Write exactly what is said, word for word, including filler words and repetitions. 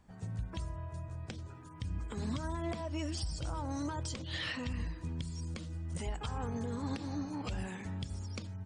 I love you so much it hurts. There are no words.